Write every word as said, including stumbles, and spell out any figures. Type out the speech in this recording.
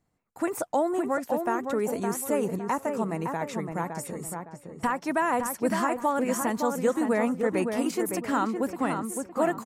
Quince only Quince works with only factories works that use safe and ethical manufacturing, manufacturing practices. practices. Pack your bags Pack with high-quality essentials you'll be wearing for vacations to come with Quince. Go to